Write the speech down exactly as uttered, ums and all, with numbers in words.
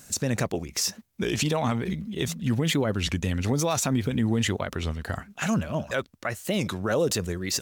It's been a couple weeks. If you don't have, if your windshield wipers get damaged, when's the last time you put new windshield wipers on the car? I don't know. I think relatively recently.